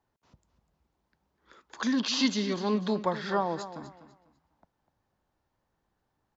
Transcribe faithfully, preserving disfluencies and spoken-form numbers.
выключите ерунду пожалуйста